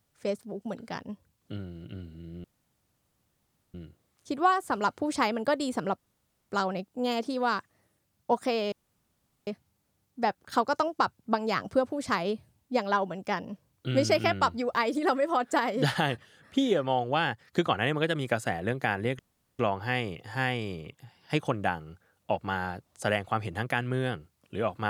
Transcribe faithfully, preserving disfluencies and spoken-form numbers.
Facebook เหมือนกันอืมอืมอืมคิดว่าสำหรับผู้ใช้มันก็ดีสำหรับเราในแง่ที่ว่าโอเคแบบเขาก็ต้องปรับบางอย่างเพื่อผู้ใช้อย่างเราเหมือนกันไม่ใช่แค่ปรับ ยู ไอ ที่เราไม่พอใจได้พี่มองว่าคือก่อนหน้านี้มันก็จะมีกระแสเรื่องการเรียกร้องให้ให้ให้คนดังออกมาแสดงความเห็นทางการเมืองหรือออกมา